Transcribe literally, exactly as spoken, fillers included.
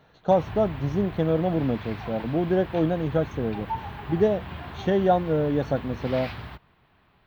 kaskla dizin kenarına vurmaya çalışıyorlar. Bu direkt oyundan ihraç sebebi. Bir de şey yan, e, yasak mesela.